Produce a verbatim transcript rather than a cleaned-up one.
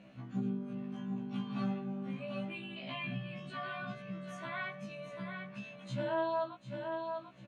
Maybe angels protect you. Trouble, trouble.